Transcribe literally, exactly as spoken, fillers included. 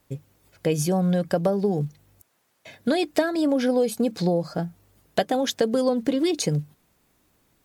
в казенную кабалу. Но и там ему жилось неплохо, потому что был он привычен